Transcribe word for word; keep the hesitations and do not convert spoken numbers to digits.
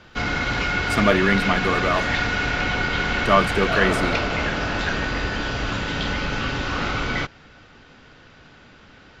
Somebody rings my doorbell. Dogs go crazy.